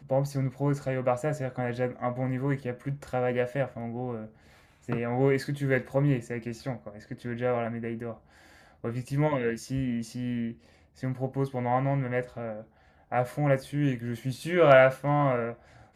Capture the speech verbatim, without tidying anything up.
par exemple, si on nous propose de travailler au Barça, c'est-à-dire qu'on a déjà un bon niveau et qu'il n'y a plus de travail à faire. Enfin, en gros, euh, c'est, en gros, est-ce que tu veux être premier? C'est la question, quoi. Est-ce que tu veux déjà avoir la médaille d'or? Bon, effectivement, euh, si, si, si on me propose pendant un an de me mettre euh, à fond là-dessus et que je suis sûr à la fin euh,